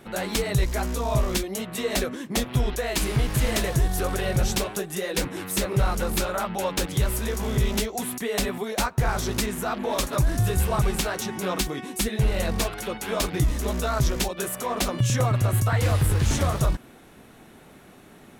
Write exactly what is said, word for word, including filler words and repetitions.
Доели которую неделю метут эти метели. Все время что-то делим, всем надо заработать. Если вы не успели, вы окажетесь за бортом. Здесь слабый значит мертвый, сильнее тот, кто твердый. Но даже под эскортом черт остается чертом.